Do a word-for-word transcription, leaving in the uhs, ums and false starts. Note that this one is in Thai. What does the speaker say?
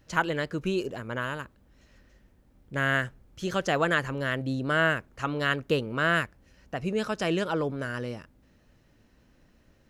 ชัดเลยนะคือพี่อึดอัดมานานแล้วล่ะนาพี่เข้าใจว่านาทำงานดีมากทำงานเก่งมากแต่พี่ไม่เข้าใจเรื่องอารมณ์นาเลยอะ